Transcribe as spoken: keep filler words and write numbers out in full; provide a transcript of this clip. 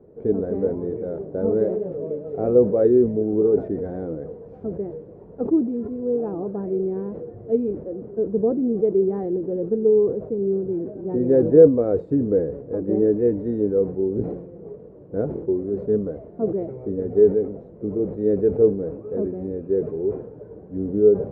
ဖြစ်နိုင်တဲ့နေတာဒါပေမဲ့အားလုံးပါရွေးမူတော့အခြေခံရမယ်ဟုတ်ကဲ့အခုဒီစည်းဝေးကရောဗာဒီများအဲ့ဒီသဘောတူညီချက်တွေရတယ်လို့ပြောတယ်ဘယ်လိုအဆင့်မျိုးတွေရတယ်ဒီနေ့ချက်မှာရှိမယ်ဒီနေ့ချက်ကြည့်ရင်တော့ပို့ပြီနော်ပို့ပြီးရှင်းမယ်ဟုတ်ကဲ့ဒီနေ့ချက်သူတို့ဒီနေ့ချက်ထုတ်မယ်အဲ့ဒီဒီနေ့ချက်ကိုယူပြီး